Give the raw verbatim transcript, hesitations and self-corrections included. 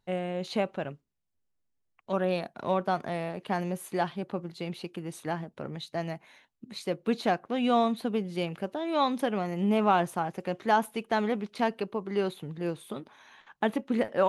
Ee, şey yaparım. Oraya oradan e, kendime silah yapabileceğim şekilde silah yaparım işte hani işte bıçakla yoğuntabileceğim kadar yoğuntarım hani ne varsa artık. Hani plastikten bile bıçak yapabiliyorsun biliyorsun. Artık pla-